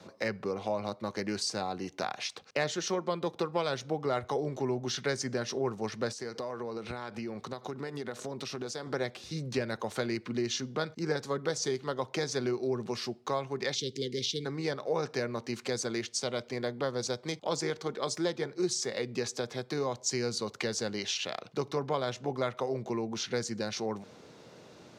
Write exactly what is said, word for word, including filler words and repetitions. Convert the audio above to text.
ebből hallhatnak egy összeállítást. Elsősorban doktor Balázs Boglárka onkológus rezidens orvos beszélt arról rádiónknak, hogy mennyire fontos, hogy az emberek higgyenek a felépülésükben, illetve hogy beszéljék meg a kezelő orvosukkal, hogy esetlegesen milyen alternatív kezelést szeretnének bevezetni, azért, hogy az legyen összeegyeztethető a célzott kezeléssel. doktor Balázs Boglárka onkológus rezidens orvos.